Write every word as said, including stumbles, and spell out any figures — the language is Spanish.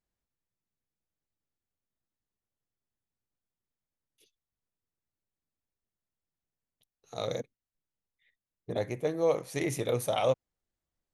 A ver, mira, aquí tengo, sí, sí lo he usado.